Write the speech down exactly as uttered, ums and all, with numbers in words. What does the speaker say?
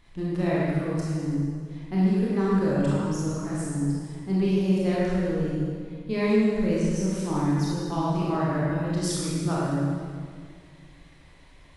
been very cruel to him, and he could not go to Onslow Crescent and behave there prettily, hearing the praises of Florence with all the ardour of a discreet lover.